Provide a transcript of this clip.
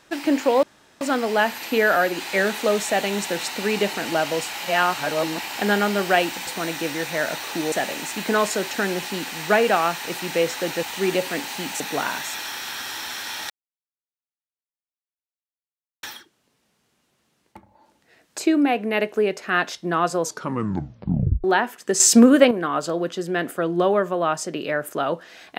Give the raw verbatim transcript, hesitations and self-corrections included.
The controls on the left here are the airflow settings. There's three different levels. And then on the right, you just want to give your hair a cool settings. You can also turn the heat right off if you basically do three different heats of blast. Two magnetically attached nozzles come in the left, the smoothing nozzle, which is meant for lower velocity airflow,